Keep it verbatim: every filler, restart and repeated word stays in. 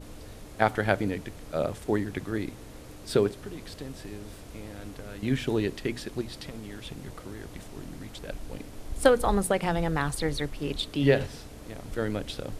after having a uh, four-year degree. So it's pretty extensive, and uh, usually it takes at least ten years in your career before you reach that point. So it's almost like having a master's or PhD. Yes, yeah, very much so.